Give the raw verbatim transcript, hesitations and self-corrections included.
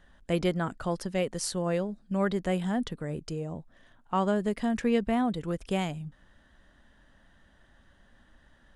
They did not cultivate the soil, nor did they hunt a great deal, although the country abounded with game.